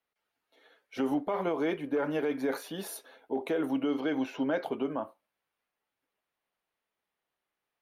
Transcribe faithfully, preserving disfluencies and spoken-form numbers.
Je vous parlerai du dernier exercice auquel vous devrez vous soumettre demain.